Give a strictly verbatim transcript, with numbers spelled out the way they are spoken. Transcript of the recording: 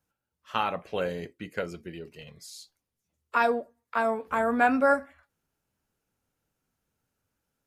how to play because of video games? I, I, I remember